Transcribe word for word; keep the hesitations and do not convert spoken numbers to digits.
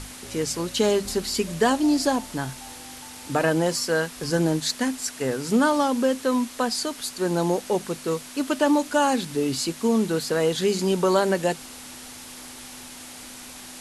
Те случаются всегда внезапно. Баронесса Зонненштадтская знала об этом по собственному опыту и потому каждую секунду своей жизни была наготове.